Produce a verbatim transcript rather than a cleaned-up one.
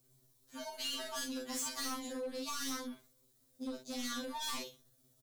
พรุ่งนี้วันหยุดราชการรู้หรือยังหยุดยาวด้วย